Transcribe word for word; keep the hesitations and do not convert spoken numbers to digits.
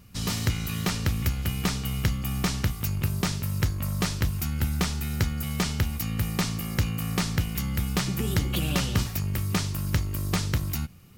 Beat Game.